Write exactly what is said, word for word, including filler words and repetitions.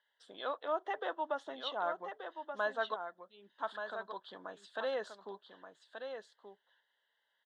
Sim, eu eu até bebo bastante Eu eu água, até bebo mas bastante agora água, que tá mas ficando um agora pouquinho que mais tá ficando um fresco pouquinho mais fresco